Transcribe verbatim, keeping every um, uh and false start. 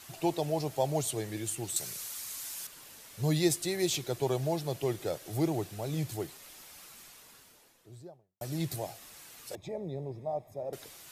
Кто-то может помочь своими ресурсами. Но есть те вещи, которые можно только вырвать молитвой. Друзья мои, молитва. Зачем мне нужна церковь?